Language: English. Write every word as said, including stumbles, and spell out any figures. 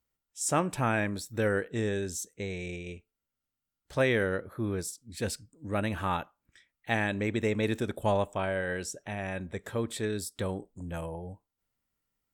sometimes there is a player who is just running hot, and maybe they made it through the qualifiers and the coaches don't know